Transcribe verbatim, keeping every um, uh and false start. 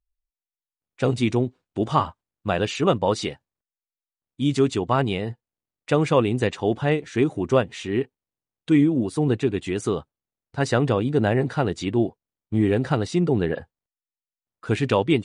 张纪中不怕，买了十万保险。一九九八年，张少林在筹拍《水浒传》时，对于武松的这个角色，他想找一个男人看了嫉妒，女人看了心动的人。可是找遍